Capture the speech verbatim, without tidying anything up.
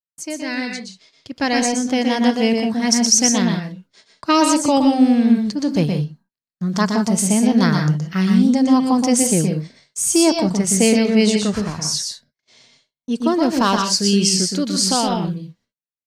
ansiedade, que parece não ter nada a ver com o resto do cenário. Quase como um, tudo bem, não está acontecendo nada, ainda não aconteceu. Se acontecer, eu vejo o que eu faço. E quando eu faço isso, tudo some.